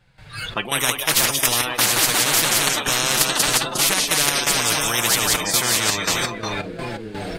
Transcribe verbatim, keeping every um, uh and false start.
Like one guy catches the line, check it out, it's one of the greatest hits on Sergio.